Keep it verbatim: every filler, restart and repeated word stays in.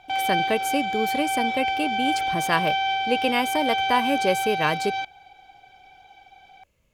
संकट से दूसरे संकट के बीच फंसा है, लेकिन ऐसा लगता है जैसे राज्य